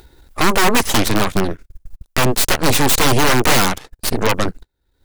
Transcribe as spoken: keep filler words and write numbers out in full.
I'll go with you to Nottingham, and Stepney shall stay here on guard, said Robin.